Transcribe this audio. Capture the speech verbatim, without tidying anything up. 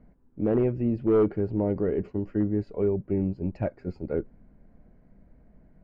Many of these workers migrated from previous oil booms in Texas and Oklahoma.